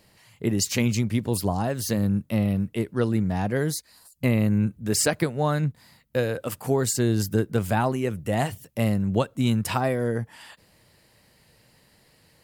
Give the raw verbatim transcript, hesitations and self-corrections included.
it is changing people's lives, and and it really matters. And the second one, uh, of course, is the the valley of death and what the entire